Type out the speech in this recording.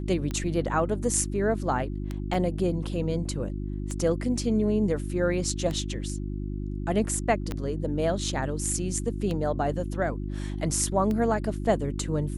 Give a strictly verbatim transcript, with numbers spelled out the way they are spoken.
They retreated out of the sphere of light and again came into it, still continuing their furious gestures. Unexpectedly, the male shadow seized the female by the throat and swung her like a feather to and